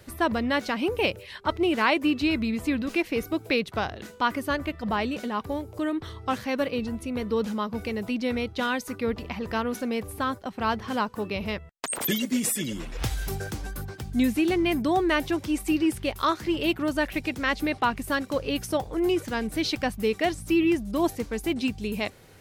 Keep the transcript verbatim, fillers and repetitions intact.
हिस्सा बनना चाहेंगे? अपनी राय दीजिए बीबीसी उर्दू के फेसबुक पेज पर। पाकिस्तान के कबायली इलाकों कुरम और खैबर एजेंसी में दो धमाकों के नतीजे में चार सिक्योरिटी एहलकारों समेत सात अफराद हलाक हो गए हैं। बीबीसी न्यूजीलैंड ने दो मैचों की सीरीज के आखिरी एक रोजा क्रिकेट मैच में पाकिस्तान को एक सौ उन्नीस रन से शिकस्त देकर सीरीज दो सिफर से जीत ली है।